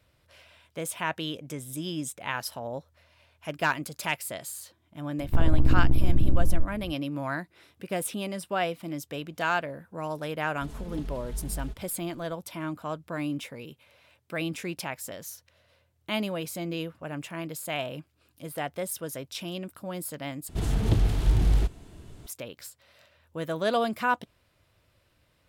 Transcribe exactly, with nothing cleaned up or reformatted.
This happy, diseased asshole had gotten to Texas, and when they finally caught him, he wasn't running anymore because he and his wife and his baby daughter were all laid out on cooling boards in some pissant little town called Braintree, Braintree, Texas. Anyway, Cindy, what I'm trying to say is that this was a chain of coincidence mistakes with a little incompetence